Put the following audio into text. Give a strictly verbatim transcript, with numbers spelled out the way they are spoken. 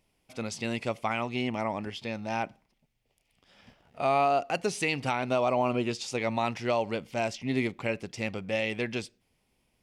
in a Stanley Cup final game. I don't understand that. Uh, at the same time, though, I don't want to make this just like a Montreal rip fest. You need to give credit to Tampa Bay. They're just